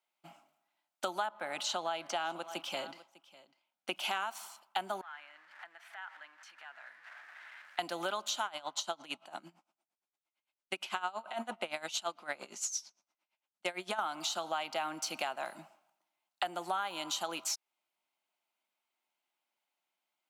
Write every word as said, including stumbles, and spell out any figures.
The leopard shall lie down with the kid, the calf and the lion and the fatling together, and a little child shall lead them. The cow and the bear shall graze. Their young shall lie down together, and the lion shall eat.